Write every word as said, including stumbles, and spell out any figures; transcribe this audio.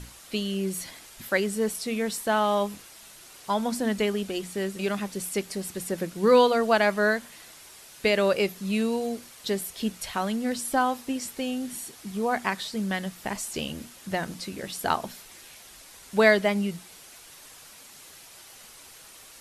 these phrases to yourself almost on a daily basis. You don't have to stick to a specific rule or whatever. Pero if you just keep telling yourself these things, you are actually manifesting them to yourself. Where then you